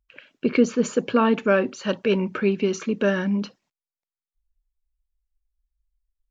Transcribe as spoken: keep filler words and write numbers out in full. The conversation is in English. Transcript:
because the supplied ropes had been previously burned.